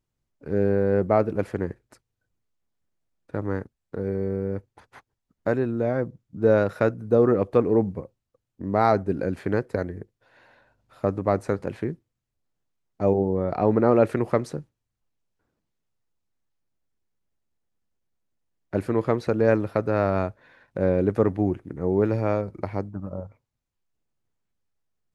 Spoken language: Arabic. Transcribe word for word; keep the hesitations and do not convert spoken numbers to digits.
آه بعد الألفينات. تمام. آه هل اللاعب ده خد دوري أبطال أوروبا بعد الألفينات يعني، خده بعد سنة ألفين، أو أو من أول ألفين وخمسة؟ ألفين وخمسة اللي هي اللي خدها آه ليفربول من أولها لحد بقى.